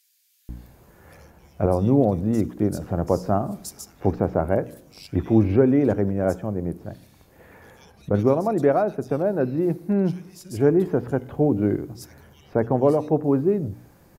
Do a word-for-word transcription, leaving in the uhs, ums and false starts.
Alors nous, on dit, écoutez, ça n'a pas de sens, il faut que ça s'arrête, il faut geler la rémunération des médecins. Ben, le gouvernement libéral, cette semaine, a dit, hum, geler, ce serait trop dur. C'est qu'on va leur proposer